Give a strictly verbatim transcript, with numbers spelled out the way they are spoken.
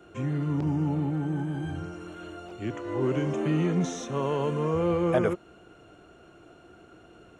You, it wouldn't be in summer. And of